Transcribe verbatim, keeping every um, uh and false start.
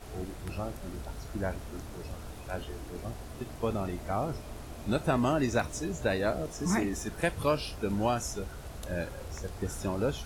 aux, aux gens qui ont des particularités, aux gens fragiles, aux gens qui ne fitent pas dans les cases, notamment les artistes d'ailleurs. Tu sais, ouais. c'est, c'est très proche de moi, ça, euh, cette question-là. Je